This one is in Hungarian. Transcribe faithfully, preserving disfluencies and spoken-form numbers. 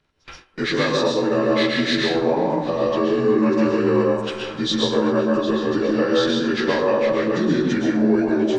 És rászabadulás is jól van, tehát Discovery megközelíti a helyszínt és ráadásul egy primitív bolygót